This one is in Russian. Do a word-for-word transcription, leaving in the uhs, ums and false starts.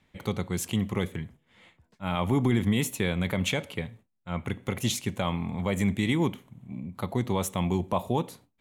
кто такой «Скинь профиль». Вы были вместе на Камчатке, практически там в один период. Какой-то у вас там был поход.